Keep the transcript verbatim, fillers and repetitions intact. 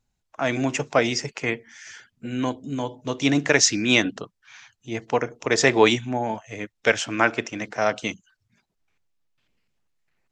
hay muchos países que no, no, no tienen crecimiento y es por, por ese egoísmo eh, personal que tiene cada quien.